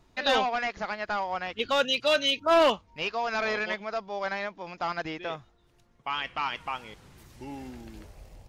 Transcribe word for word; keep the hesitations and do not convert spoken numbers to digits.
Tayo ko connect, sa kanya tayo ko connect. Nico, Nico, Nico! Nico, naririnig mo to, buka na yun, pumunta ka na dito. Pangit, pangit, pangit. Boo!